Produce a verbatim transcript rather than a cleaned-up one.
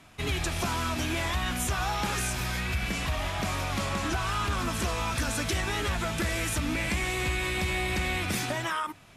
You need to find the answers. Lying on the floor 'cause they're giving every piece of me, and I'm